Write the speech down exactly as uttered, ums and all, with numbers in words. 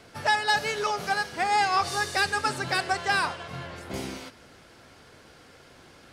ในเวลานี้รวมกันและเทออกด้วยการนมัสการพระเจ้า